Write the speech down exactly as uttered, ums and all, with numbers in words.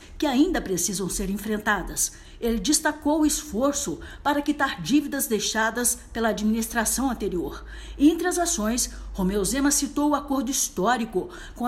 que ainda precisam ser enfrentadas. Ele destacou o esforço para quitar dívidas deixadas pela administração anterior. Entre as ações, Romeu Zema citou o acordo histórico com